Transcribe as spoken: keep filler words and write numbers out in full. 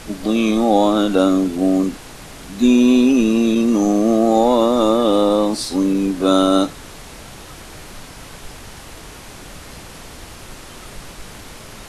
وله الدين واصبا.